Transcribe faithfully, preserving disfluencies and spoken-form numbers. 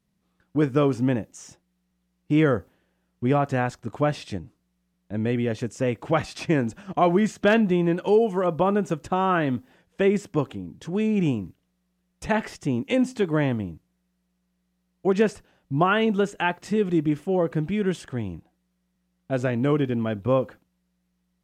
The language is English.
with those minutes. Here, we ought to ask the question, and maybe I should say questions. Are we spending an overabundance of time Facebooking, tweeting, texting, Instagramming, or just mindless activity before a computer screen? As I noted in my book,